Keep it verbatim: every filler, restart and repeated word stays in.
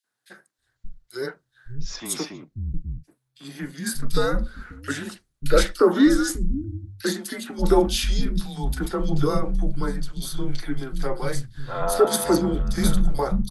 Né? Sim, sim. Em revista, tá? A gente, acho que talvez a gente tem que mudar o título, tentar mudar um pouco mais a introdução, incrementar mais. Ah. Sabe, fazer um texto com uma